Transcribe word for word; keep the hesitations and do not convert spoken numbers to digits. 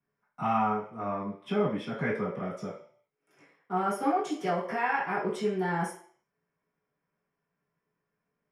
A, a čo robíš? Aká je tvoja práca? A som učiteľka a učím na